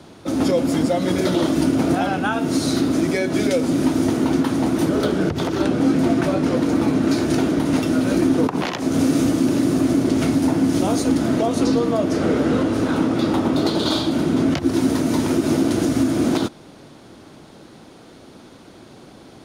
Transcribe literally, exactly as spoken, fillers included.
Chop since how many months? Uh, that's... You get billions. Nasıl? Nasıl bunun altı?